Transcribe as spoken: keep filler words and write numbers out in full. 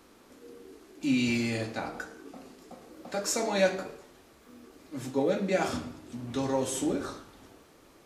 I tak, tak samo jak w gołębiach dorosłych